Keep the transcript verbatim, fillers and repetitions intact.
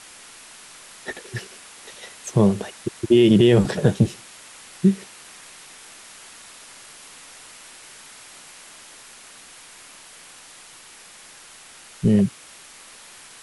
そうなんだ。入れ、入れようかな。うん。